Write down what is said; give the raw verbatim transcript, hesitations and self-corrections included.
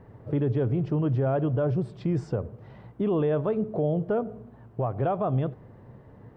Feira dia vinte e um no Diário da Justiça e leva em conta o agravamento